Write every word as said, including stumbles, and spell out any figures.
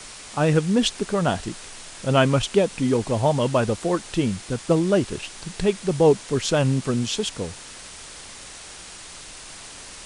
I have missed the Carnatic, and I must get to Yokohama by the fourteenth at the latest to take the boat for San Francisco.